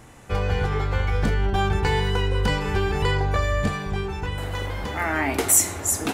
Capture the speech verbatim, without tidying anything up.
Alright, so